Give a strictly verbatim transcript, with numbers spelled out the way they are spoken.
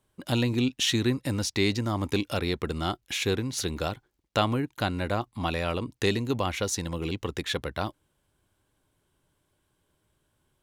അല്ലെങ്കിൽ ഷിറിൻ എന്ന സ്റ്റേജ് നാമത്തിൽ അറിയപ്പെടുന്ന ഷെറിൻ ശൃംഗാർ, തമിഴ്, കന്നഡ, മലയാളം, തെലുങ്ക് ഭാഷാ സിനിമകളിൽ പ്രത്യക്ഷപ്പെട്ട